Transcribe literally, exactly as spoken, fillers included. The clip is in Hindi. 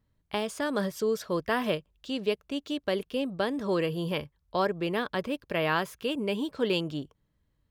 ऐसा महसूस होता है कि व्यक्ति की पलकें बंद हो रही हैं और बिना अधिक प्रयास के नहीं खुलेंगी।